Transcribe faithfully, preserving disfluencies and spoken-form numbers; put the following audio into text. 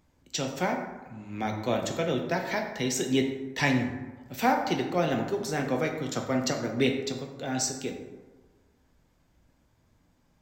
cho Pháp mà còn cho các đối tác khác thấy sự nhiệt thành. Pháp thì được coi là một quốc gia có vai trò quan trọng đặc biệt trong các uh, sự kiện